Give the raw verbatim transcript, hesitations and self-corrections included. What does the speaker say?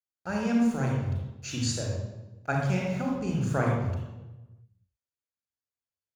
"I am frightened," she said. "I can't help being frightened."